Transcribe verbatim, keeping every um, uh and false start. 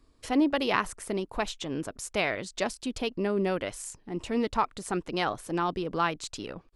If anybody asks any questions upstairs, just you take no notice, and turn the talk to something else, and I'll be obliged to you.